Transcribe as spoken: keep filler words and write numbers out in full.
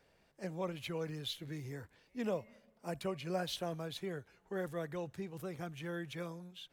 And what a joy it is to be here. You know, I told you last time I was here, wherever I go, people think I'm Jerry Jones.